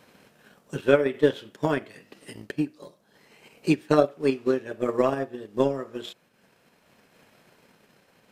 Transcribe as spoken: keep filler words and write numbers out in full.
was very disappointed in people. He felt we would have arrived at more of a